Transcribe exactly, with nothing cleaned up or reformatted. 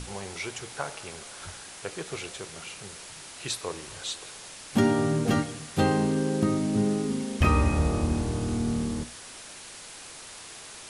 w moim życiu takim, jakie to życie w naszej historii jest.